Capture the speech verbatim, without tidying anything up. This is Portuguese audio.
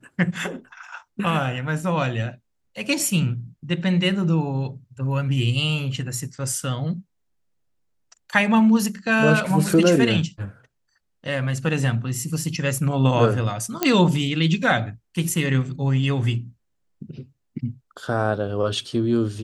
Ai, mas olha, é que assim, dependendo do, do ambiente, da situação, cai uma Eu acho música, que uma música funcionaria. diferente. É, mas, por exemplo, e se você tivesse no Love É. lá, você não ia ouvir Lady Gaga. O que que você ia, ou- ia ouvir? Cara, eu acho que eu ia ouvir.